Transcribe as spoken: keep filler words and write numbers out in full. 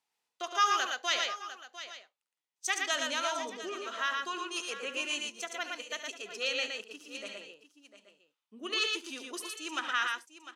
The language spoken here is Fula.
to kawla toya caggal ñalawma gulɗo ha tolni e degereji capanɗe tati e jeenayi e kikiɗe he nguleytiki ustima ha